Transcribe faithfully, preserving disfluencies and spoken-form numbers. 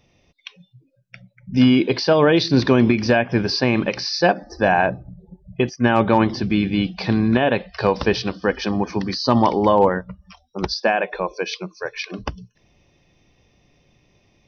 the acceleration is going to be exactly the same, except that it's now going to be the kinetic coefficient of friction, which will be somewhat lower than the static coefficient of friction.